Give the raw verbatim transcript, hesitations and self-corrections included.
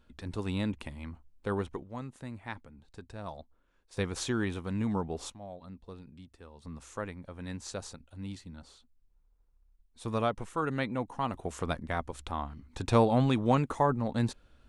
Until the end came, there was but one thing happened to tell, save a series of innumerable small unpleasant details and the fretting of an incessant uneasiness. So that I prefer to make no chronicle for that gap of time, to tell only one cardinal incident